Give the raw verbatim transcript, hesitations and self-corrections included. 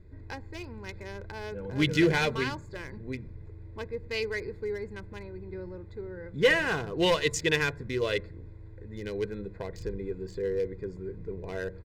a thing, like a, a, yeah, we a, do a have milestone. We, we like if they if we raise enough money, we can do a little tour of. Yeah, well, it's gonna have to be like, you know, within the proximity of this area because the the wire.